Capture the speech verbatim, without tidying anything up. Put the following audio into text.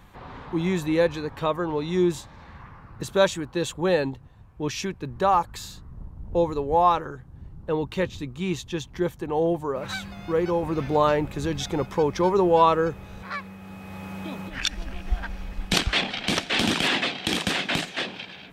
We'll use the edge of the cover, and we'll use, especially with this wind, we'll shoot the ducks over the water, and we'll catch the geese just drifting over us, right over the blind, because they're just going to approach over the water.